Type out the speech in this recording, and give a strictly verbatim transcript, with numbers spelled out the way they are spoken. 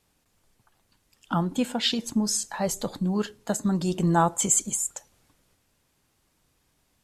Antifaschismus heißt doch nur, dass man gegen Nazis ist.